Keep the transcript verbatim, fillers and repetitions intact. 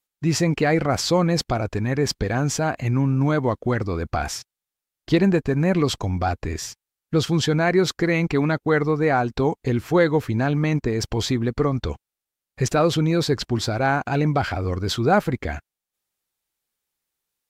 Dicen que hay razones para tener esperanza en un nuevo acuerdo de paz. Quieren detener los combates. Los funcionarios creen que un acuerdo de alto el fuego finalmente es posible pronto. Estados Unidos expulsará al embajador de Sudáfrica.